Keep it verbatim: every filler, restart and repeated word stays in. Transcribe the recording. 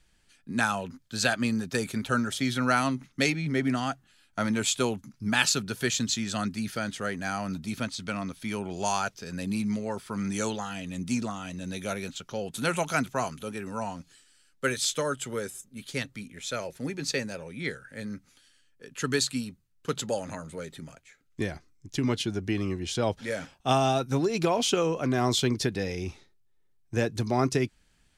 Now, does that mean that they can turn their season around? Maybe, maybe not. I mean, there's still massive deficiencies on defense right now, and the defense has been on the field a lot, and they need more from the O-line and D-line than they got against the Colts. And there's all kinds of problems, don't get me wrong. But it starts with you can't beat yourself. And we've been saying that all year. And Trubisky puts the ball in harm's way too much. Yeah, too much of the beating of yourself. Yeah. Uh, the league also announcing today that Devontae